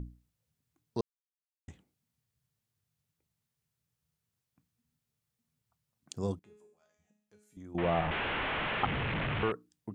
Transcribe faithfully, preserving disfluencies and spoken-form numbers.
A little giveaway. If you uh,